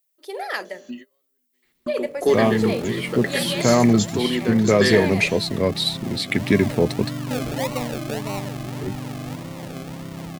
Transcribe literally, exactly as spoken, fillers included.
Que nada. E aí, depois você dá um jeito. Ich würde gerne, ich bin da sehr unentschlossen gerade. Ich gebe dir den Vortritt.